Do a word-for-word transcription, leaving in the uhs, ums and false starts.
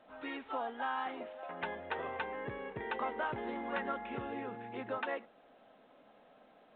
be for life. Cause that thing will not kill you, it gon' make